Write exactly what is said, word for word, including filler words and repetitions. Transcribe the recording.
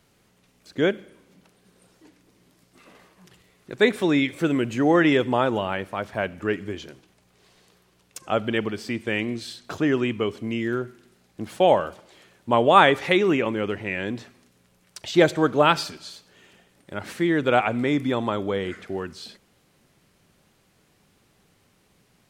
It's good? Now, thankfully, for the majority of my life, I've had great vision. I've been able to see things clearly, both near and far. My wife, Haley, on the other hand, she has to wear glasses, and I fear that I may be on my way towards